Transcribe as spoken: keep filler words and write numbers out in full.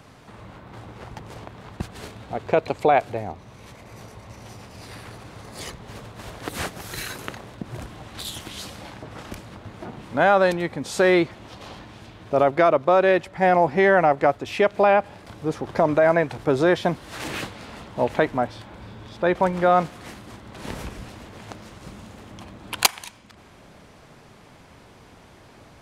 I cut the flat down. Now then you can see that I've got a butt edge panel here and I've got the shiplap. This will come down into position. I'll take my stapling gun.